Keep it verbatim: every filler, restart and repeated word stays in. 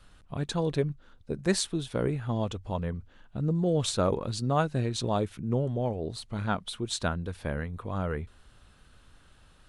I told him that this was very hard upon him, and the more so as neither his life nor morals perhaps would stand a fair inquiry.